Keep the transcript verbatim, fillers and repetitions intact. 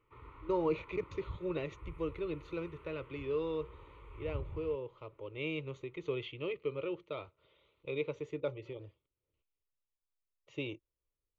No, es que no se Juna, es tipo, creo que solamente está en la Play dos. Era un juego japonés, no sé qué, sobre Shinobi, pero me re gustaba. Deja seiscientas misiones. Sí,